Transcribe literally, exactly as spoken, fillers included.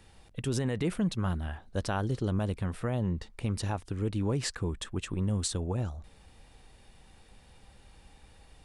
It was in a different manner that our little American friend came to have the ruddy waistcoat which we know so well.